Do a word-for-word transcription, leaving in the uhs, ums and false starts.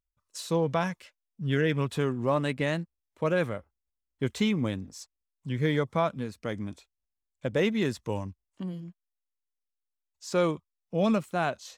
sore back, you're able to run again, whatever. Your team wins. You hear your partner is pregnant. A baby is born. Mm-hmm. So all of that